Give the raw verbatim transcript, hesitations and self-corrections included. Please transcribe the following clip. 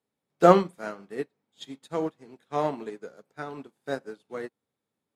Dumbfounded, she told him calmly that a pound of feathers weighed